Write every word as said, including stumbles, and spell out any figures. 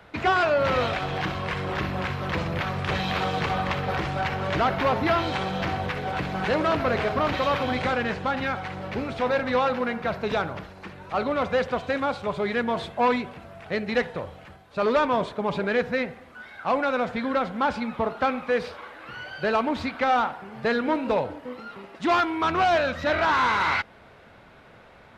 La actuación de un hombre que pronto va a publicar en España un soberbio álbum en castellano. Algunos de estos temas los oiremos hoy en directo. Saludamos, como se merece, a una de las figuras más importantes de la música del mundo, Joan Manuel Serrat.